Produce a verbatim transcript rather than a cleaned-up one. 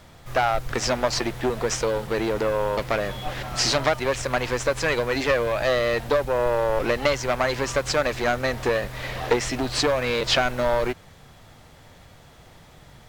che si sono mosse di più in questo periodo a Palermo. Si sono fatte diverse manifestazioni, come dicevo, e dopo l'ennesima manifestazione finalmente le istituzioni ci hanno